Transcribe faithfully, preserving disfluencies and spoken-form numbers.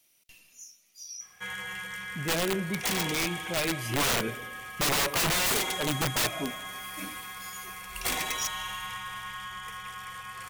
There will be two main tribes here, the Wakaba and the Batu.